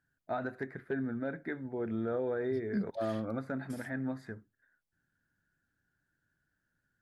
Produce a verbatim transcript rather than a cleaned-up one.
قاعد افتكر فيلم المركب واللي هو ايه، و- مثلا احنا رايحين مصيف.